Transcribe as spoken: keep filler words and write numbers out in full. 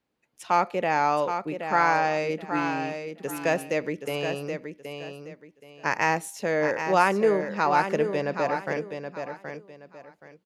Talk it out. Talk We it out. We cried. We cried. discussed We discussed everything. everything. I asked I her well, I asked knew her how well, I I could have knew been a how better I could friend. have been a better friend.